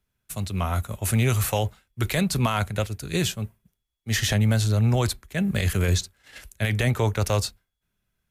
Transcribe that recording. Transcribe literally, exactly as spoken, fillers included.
van te maken. Of in ieder geval bekend te maken dat het er is. Want misschien zijn die mensen daar nooit bekend mee geweest. En ik denk ook dat dat